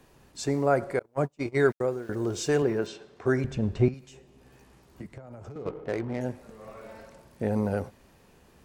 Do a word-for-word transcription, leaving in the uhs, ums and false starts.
Seemed like uh, once you hear Brother Lucilius preach and teach, you kind of hooked, amen? And uh,